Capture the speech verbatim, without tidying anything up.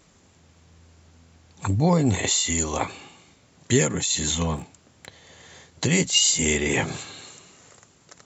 убойная сила первый сезон третья серия